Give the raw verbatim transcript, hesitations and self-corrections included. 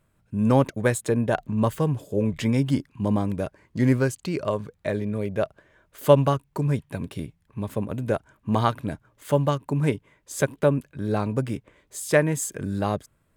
north ꯋꯦꯁꯇꯔꯟꯗ ꯃꯐꯝ ꯍꯣꯡꯗ꯭ꯔꯤꯉꯩꯒꯤ ꯃꯃꯥꯡꯗ university of ꯏꯂꯤꯅꯣꯏꯗ ꯐꯝꯕꯥꯛ ꯀꯨꯝꯍꯩ ꯇꯝꯈꯤ, ꯃꯐꯝ ꯑꯗꯨꯗ ꯃꯍꯥꯛꯅ ꯐꯝꯕꯥꯛ ꯀꯨꯝꯍꯩ ꯁꯛꯇꯝ ꯂꯥꯡꯕꯒꯤ ꯁ꯭ꯇꯦꯅꯤꯁꯂꯥꯕ